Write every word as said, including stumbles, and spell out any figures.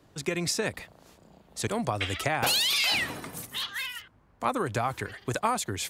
is getting sick. So don't bother the cat. Bother a doctor with Oscar's